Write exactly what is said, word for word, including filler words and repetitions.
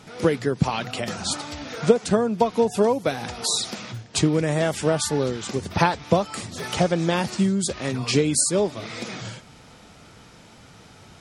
Breaker Podcast, The Turnbuckle Throwbacks, Two and a Half Wrestlers with Pat Buck, Kevin Matthews, and Jay Silva,